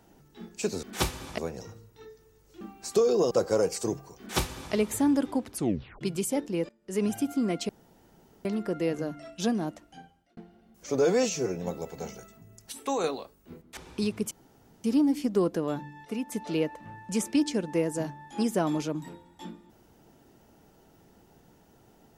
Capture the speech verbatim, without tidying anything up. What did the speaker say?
Че ты звонила? Стоило так орать в трубку? Александр Купцов, пятьдесят лет, заместитель начальника ДЭЗа, женат. Что, до вечера не могла подождать? Стоило. Екатерина Федотова, тридцать лет, диспетчер ДЭЗа, не замужем.